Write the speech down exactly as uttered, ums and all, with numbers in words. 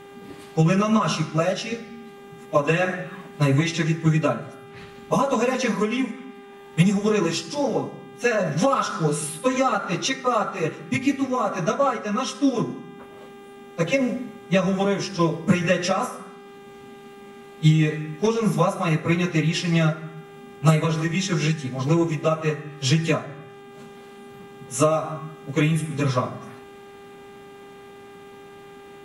коли на наші плечі впаде найвища відповідальність. Багато гарячих голів мені говорили, що це важко стояти, чекати, пікетувати, давайте на штурм. Таким я говорив, що прийде час, і кожен з вас має прийняти рішення найважливіше в житті, можливо, віддати життя за українську державу.